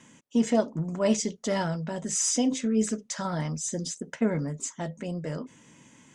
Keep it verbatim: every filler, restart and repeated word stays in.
He felt weighted down by the centuries of time since the pyramids had been built.